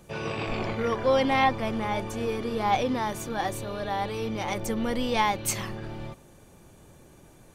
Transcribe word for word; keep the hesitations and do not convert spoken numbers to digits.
Roƙona ga Najeriya, ina so a saurare ni a ji muryata.